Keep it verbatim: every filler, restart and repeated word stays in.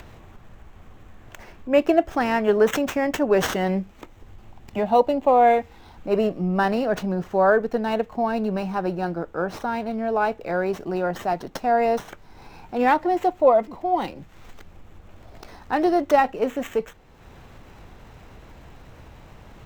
making a plan, you're listening to your intuition, you're hoping for maybe money or to move forward with the Knight of Coin. You may have a younger earth sign in your life, Aries, Leo, or Sagittarius. And your outcome is the Four of Coin. Under the deck is the Six